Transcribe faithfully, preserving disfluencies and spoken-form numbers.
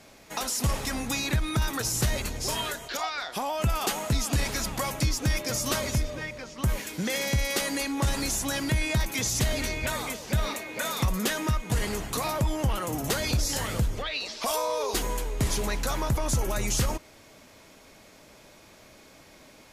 I'm smoking weed in my Mercedes. Hold up, these niggas broke, these niggas lazy. Man, they money slim, they actin' shady. I'm in my brand new car, who wanna race? Oh, bitch, you ain't call my phone, so why you show me?